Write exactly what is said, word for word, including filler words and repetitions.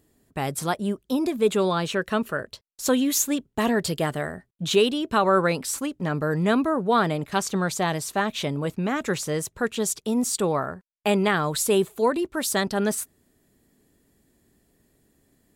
Beds let you individualize your comfort, so you sleep better together. J D Power ranks Sleep Number number one in customer satisfaction with mattresses purchased in-store. And now save forty percent on the